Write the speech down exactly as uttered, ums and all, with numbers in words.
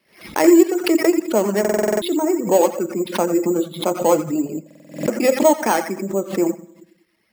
Aí nisso eu fiquei pensando, né? O que a gente mais gosta assim, de fazer quando a gente está sozinha? Eu queria trocar aqui com você um